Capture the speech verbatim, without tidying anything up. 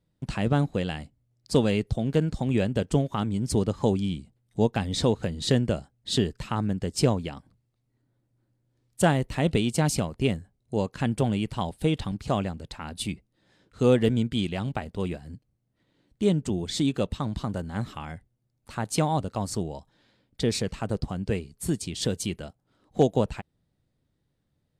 台湾回来，作为同根同源的中华民族的后裔，我感受很深的是他们的教养。在台北一家小店，我看中了一套非常漂亮的茶具，合人民币两百多元。店主是一个胖胖的男孩，他骄傲地告诉我，这是他的团队自己设计的，获过台